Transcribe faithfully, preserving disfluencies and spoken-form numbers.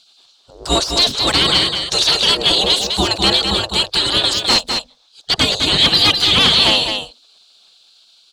गोष्ट फोडायला तुझ्याकडे नेहमीच कोणते ना कोणते कारण असते. आता यावेळेला काय आहे?